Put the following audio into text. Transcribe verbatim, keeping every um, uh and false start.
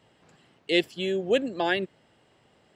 If you wouldn't mind